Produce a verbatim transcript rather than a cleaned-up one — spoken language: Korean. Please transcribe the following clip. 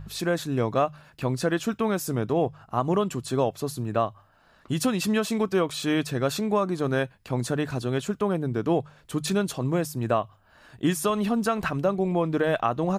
슈레실려가 경찰이 출동했음에도 아무런 조치가 없었습니다. 이천이십 년 신고 때 역시 제가 신고하기 전에 경찰이 가정에 출동했는데도 조치는 전무했습니다. 일선 현장 담당 공무원들의 아동